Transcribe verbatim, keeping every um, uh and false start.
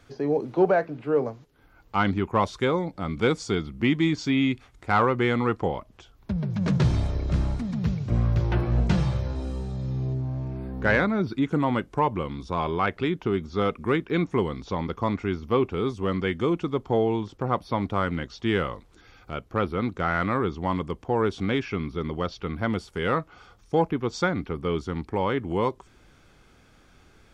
They won't go back and drill them. I'm Hugh Crossgill, and this is B B C Caribbean Report. Guyana's economic problems are likely to exert great influence on the country's voters when they go to the polls perhaps sometime next year. At present, Guyana is one of the poorest nations in the Western Hemisphere. forty percent of those employed work